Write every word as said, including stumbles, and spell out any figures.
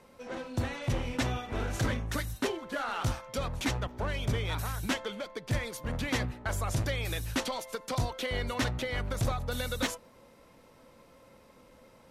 Click, booyah, dub kick the brain in. Uh-huh. Nigga, let the games begin as I stand and toss the tall can on the canvas off the land of the